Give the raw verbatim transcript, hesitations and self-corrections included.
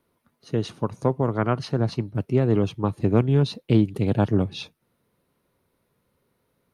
Se esforzó por ganarse la simpatía de los macedonios e integrarlos.